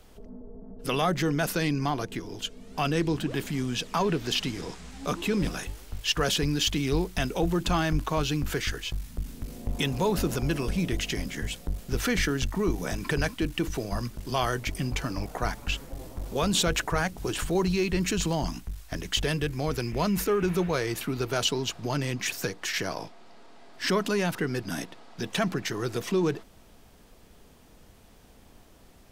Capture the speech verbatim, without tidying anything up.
The larger methane molecules, unable to diffuse out of the steel, accumulate, stressing the steel and over time causing fissures. In both of the middle heat exchangers, the fissures grew and connected to form large internal cracks. One such crack was forty-eight inches long and extended more than one-third of the way through the vessel's one-inch thick shell. Shortly after midnight, the temperature of the fluid